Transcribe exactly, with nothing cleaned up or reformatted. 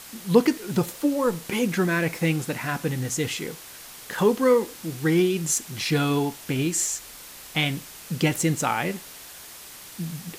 Look at the four big dramatic things that happen in this issue. Cobra raids Joe base and gets inside.